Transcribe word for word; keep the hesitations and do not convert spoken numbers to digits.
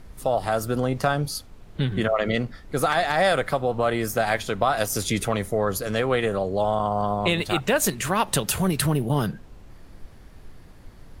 fall has been lead times. Mm-hmm. You know what I mean? Because I, I had a couple of buddies that actually bought S S G twenty-fours, and they waited a long and time. And it doesn't drop till twenty twenty-one.